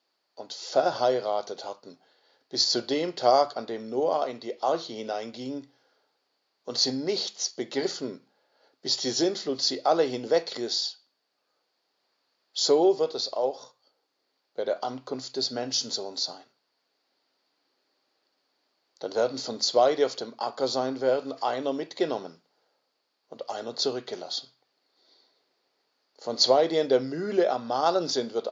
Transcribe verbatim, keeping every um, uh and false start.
und verheiratet hatten, bis zu dem Tag, an dem Noah in die Arche hineinging, und sie nichts begriffen, bis die Sintflut sie alle hinwegriss, so wird es auch bei der Ankunft des Menschensohns sein. Dann werden von zwei, die auf dem Acker sein werden, einer mitgenommen und einer zurückgelassen. Von zwei, die in der Mühle am Mahlen sind, wird